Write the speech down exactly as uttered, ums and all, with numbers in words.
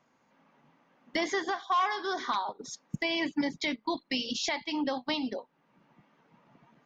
"This is a horrible house," says Mister Guppy, shutting the window.